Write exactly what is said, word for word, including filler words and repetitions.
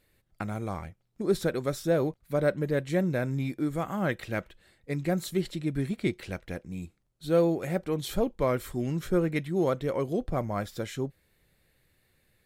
Anerlei. Nu ist dat was so, war dat mit der Gender nie überall klappt. In ganz wichtige Bereiche klappt dat nie. So hebt uns Footballfrauen voriges Jahr der Europameisterschaft